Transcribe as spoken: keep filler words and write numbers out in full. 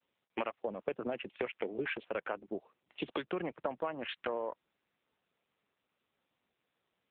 марафонов. Это значит все, что выше сорока двух. Физкультурник в том плане, что